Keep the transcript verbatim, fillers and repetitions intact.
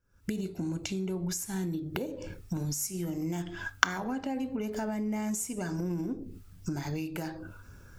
biri ku mutindo ogusaanidde mu nsi yonna awatali kuleka bannansi bamu mabega.